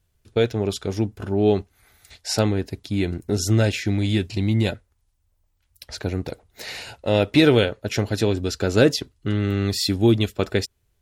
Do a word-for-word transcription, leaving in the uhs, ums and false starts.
Поэтому расскажу про самые такие значимые для меня, скажем так. Первое, о чем хотелось бы сказать сегодня в подкасте.